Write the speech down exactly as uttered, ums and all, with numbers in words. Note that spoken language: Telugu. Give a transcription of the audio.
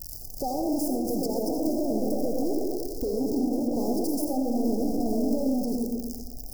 కావలసినంత జాగ్రత్తగా ఉండకపోతే పెయింటింగ్ను పాడు చేస్తానేమో భయంగా ఉంది.